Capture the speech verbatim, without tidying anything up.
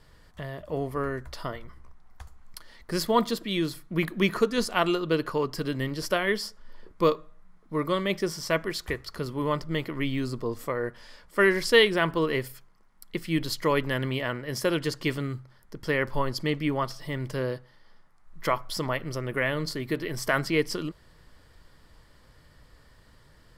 uh, over time. Because this won't just be used, we, we could just add a little bit of code to the Ninja Stars, but we're going to make this a separate script because we want to make it reusable for, for say example, if if you destroyed an enemy and instead of just giving the player points, maybe you wanted him to drop some items on the ground, so you could instantiate some.